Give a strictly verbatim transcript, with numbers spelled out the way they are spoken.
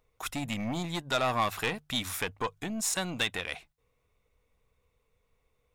coûter des milliers de dollars en frais, puis vous ne faites pas une scène d'intérêt.